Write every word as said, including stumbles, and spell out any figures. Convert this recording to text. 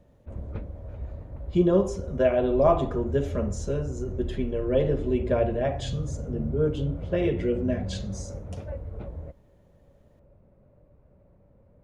He notes the ideological differences between narratively guided actions and emergent player-driven actions.